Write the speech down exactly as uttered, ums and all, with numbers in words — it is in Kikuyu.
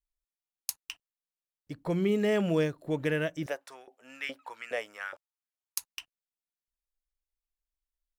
ikũmi na ĩmwe kuongerera ithatũ nĩ ikũmi na inya.